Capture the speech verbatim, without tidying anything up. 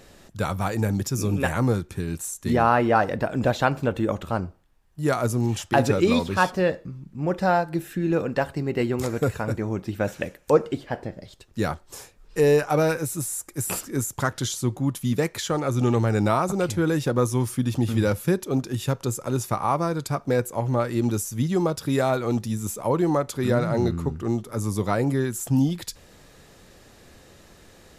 Da war in der Mitte so ein Na, Wärmepilz-Ding. Ja, ja, ja, da, und da stand natürlich auch dran. Ja, also später, glaube ich. Also ich hatte Muttergefühle und dachte mir, der Junge wird krank, der holt sich was weg. Und ich hatte recht. Ja, äh, aber es ist, es ist praktisch so gut wie weg schon, also nur noch meine Nase okay. natürlich, aber so fühle ich mich mhm. wieder fit und ich habe das alles verarbeitet, habe mir jetzt auch mal eben das Videomaterial und dieses Audiomaterial mhm. angeguckt und also so reingesneakt.